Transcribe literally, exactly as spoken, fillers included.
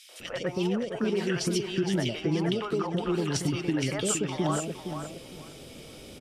Это не уровень коллективизма, это не только уровень коллективизма, это